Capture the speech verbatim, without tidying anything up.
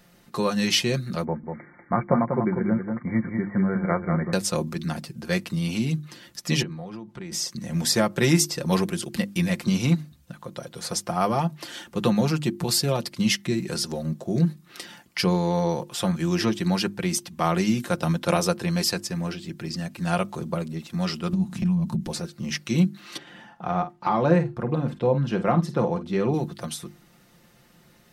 kovanejšie, alebo máš tam akoby vedlenskú knižnicu, kde si môžeš raz za mesiac sa objednať dve knihy, s tým, že môžu prísť, nemusia prísť, a môžu prísť úplne iné knihy, ako to aj to sa stáva. Potom môžu ti posielať knižky zvonku, čo som využil, ti môže prísť balík a tam je to raz za tri mesiace, môže ti prísť nejaký nárokový balík, kde ti môže do dvoch kilogramov ako poslať knižky. A, ale problém je v tom, že v rámci toho oddielu, tam sú